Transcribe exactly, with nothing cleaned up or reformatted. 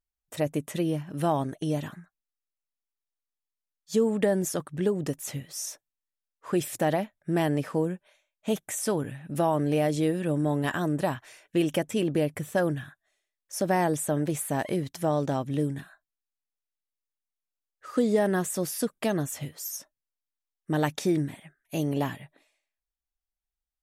trettiotre Vaneran. Jordens och blodets hus. Skiftare, människor, häxor, vanliga djur och många andra vilka tillber Kuthona, såväl som vissa utvalda av Luna. Skyarnas och suckarnas hus. Malakimer, änglar.